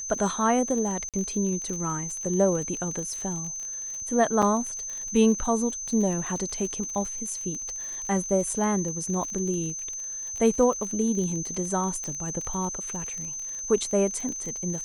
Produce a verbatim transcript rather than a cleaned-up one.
but the higher the lad continued to rise, the lower the others fell, till at last, being puzzled to know how to take him off his feet, as their slander was not believed, they thought of leading him to disaster by the path of flattery, which they attempted in the